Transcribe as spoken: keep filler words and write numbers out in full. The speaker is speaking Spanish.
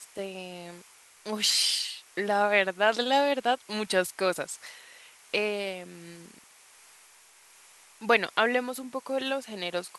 Este, ush, la verdad, la verdad, muchas cosas. Em, bueno, hablemos un poco de los géneros